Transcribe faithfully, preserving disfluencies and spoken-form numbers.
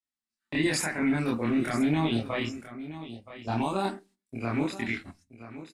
Ella está caminando por un camino y el país. La moda, glamour típico.